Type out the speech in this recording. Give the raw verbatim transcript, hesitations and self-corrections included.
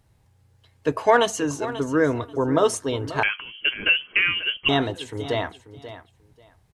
The cornices of the room were mostly intact, damaged from damp.